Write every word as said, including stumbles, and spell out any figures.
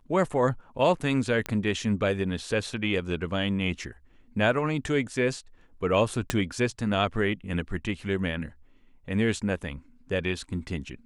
Wherefore, all things are conditioned by the necessity of the divine nature, not only to exist, but also to exist and operate in a particular manner, and there is nothing that is contingent.